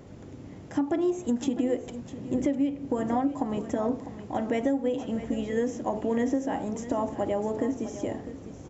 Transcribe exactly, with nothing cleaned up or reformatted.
Companies interviewed were non-committal on whether wage increases or bonuses are in store for their workers this year.